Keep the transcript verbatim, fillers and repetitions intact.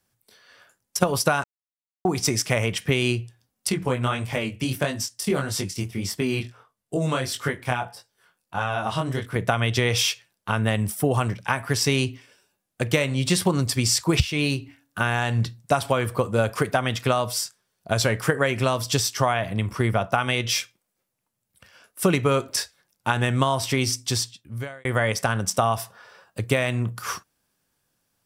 Total stat, forty-six K H P, two point nine K defense, two hundred sixty-three speed, almost crit capped, uh, one hundred crit damage-ish, and then four hundred accuracy. Again, you just want them to be squishy, and that's why we've got the crit damage gloves, uh, sorry, crit rate gloves, just to try and improve our damage. Fully booked, and then masteries, just very, very standard stuff. Again,